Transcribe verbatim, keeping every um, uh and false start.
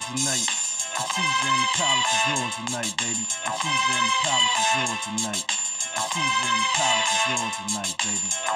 tonight. I Caesar in the palace is yours tonight, baby. I Caesar in the palace is yours tonight. I Caesar in the palace is yours tonight, baby.